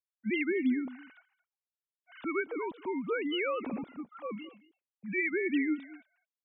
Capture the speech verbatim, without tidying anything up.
全ての存在にある神ディベリウス。